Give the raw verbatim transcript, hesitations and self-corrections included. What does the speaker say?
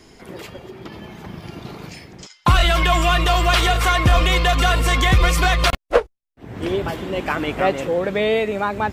ये भाई तुमने काम एक छोड़ बे दिमाग में